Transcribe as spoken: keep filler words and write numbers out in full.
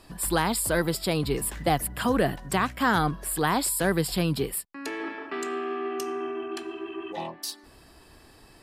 slash service changes. That's coda.com slash service changes.